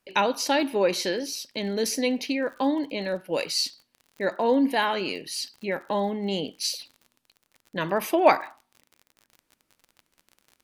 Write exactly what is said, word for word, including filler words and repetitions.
outside voices and listening to your own inner voice, your own values, your own needs. Number four,